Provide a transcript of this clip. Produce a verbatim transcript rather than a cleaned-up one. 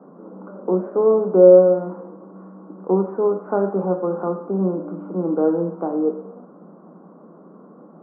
Also, they also try to have a healthy, nutrition and balanced diet.